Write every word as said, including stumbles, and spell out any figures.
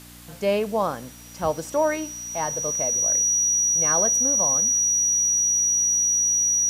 Day one, tell the story, add the vocabulary. Now let's move on